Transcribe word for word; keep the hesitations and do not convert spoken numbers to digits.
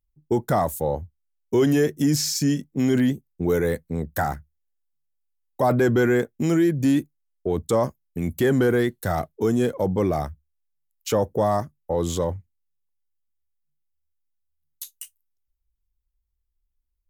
Okafor, onye isi nri nwere nkà, kwadebere nri dị ụtọ nke mere ka onye ọbụla chọkwa ọzọ.